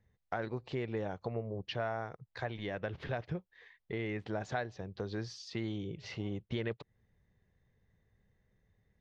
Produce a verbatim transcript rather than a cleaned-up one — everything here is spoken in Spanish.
Algo que le da como mucha calidad al plato es la salsa. Entonces, si, si tiene